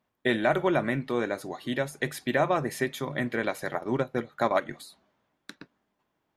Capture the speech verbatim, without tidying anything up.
el largo lamento de las guajiras expiraba deshecho entre las herraduras de los caballos.